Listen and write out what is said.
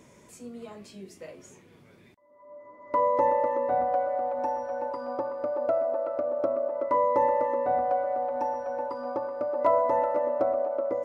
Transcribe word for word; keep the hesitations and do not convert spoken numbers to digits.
See me on Tuesdays.